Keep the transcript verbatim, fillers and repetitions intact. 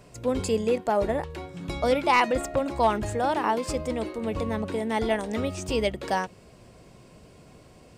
Spoon chilli powder, ഒരു table spoon cornflour, ആവശ്യത്തിന് ഉപ്പുമിട്ട് നമുക്കിത് നല്ലോണം ഒന്ന് മിക്സ് ചെയ്തെടുക്കാം.